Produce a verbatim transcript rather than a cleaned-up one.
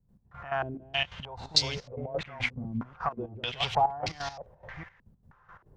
And you'll see the marking from how the justifier